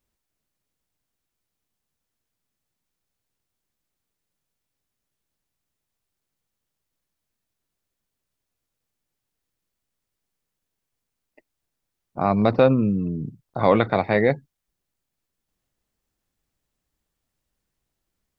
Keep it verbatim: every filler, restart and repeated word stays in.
عامة، هقول لك على حاجة.